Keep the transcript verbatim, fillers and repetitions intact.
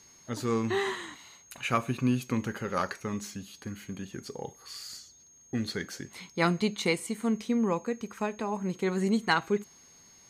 Also schaffe ich nicht und der Charakter an sich, den finde ich jetzt auch unsexy. Ja, und die Jessie von Team Rocket, die gefällt da auch nicht, was ich nicht nachvollziehe.